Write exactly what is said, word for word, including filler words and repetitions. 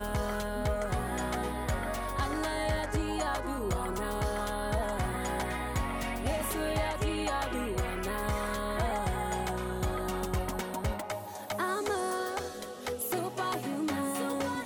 Allah ya ji addu'ana, Yesu ya ji addu'ana. I'm a superhuman.